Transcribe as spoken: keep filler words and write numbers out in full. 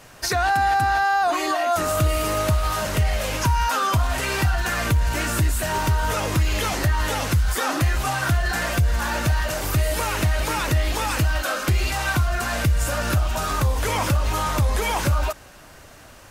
Show. We like to sleep all day, oh. Party all night. This is how we like to live our life. I got a feeling everything is gonna be alright. So come on, come on, come on, come on.